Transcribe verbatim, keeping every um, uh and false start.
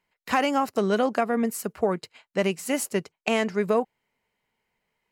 cutting off the little government support that existed and revoking